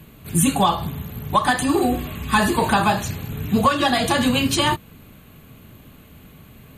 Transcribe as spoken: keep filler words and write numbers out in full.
ziko hapo. Wakati huu haziko covered. Mgonjwa anahitaji wheelchair,